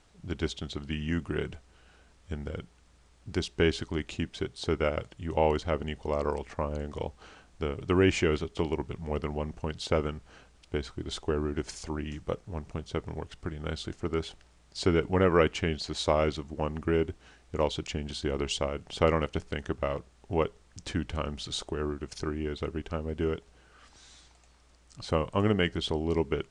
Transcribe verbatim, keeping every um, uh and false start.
the distance of the U-grid, in that this basically keeps it so that you always have an equilateral triangle. The, the ratio is it's a little bit more than one point seven. It's basically the square root of three, but one point seven works pretty nicely for this. So that whenever I change the size of one grid, it also changes the other side. So I don't have to think about what two times the square root of three is every time I do it. So I'm going to make this a little bit